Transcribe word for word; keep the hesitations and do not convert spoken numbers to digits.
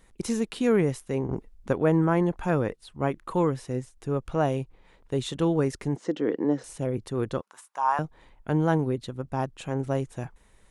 It is a curious thing that when minor poets write choruses to a play, they should always consider it necessary to adopt the style and language of a bad translator.